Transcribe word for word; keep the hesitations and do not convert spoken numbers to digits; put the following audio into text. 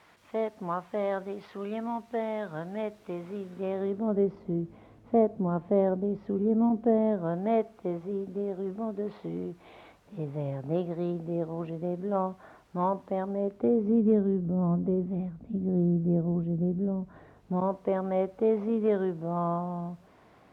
Faites-moi faire des souliers, mon père, mettez-y des rubans dessus. Faites-moi faire des souliers, mon père, mettez-y des rubans dessus. Des verts, des gris, des rouges et des blancs, mon père, mettez-y des rubans. Des verts, des gris, des rouges et des blancs, mon père, mettez-y des rubans.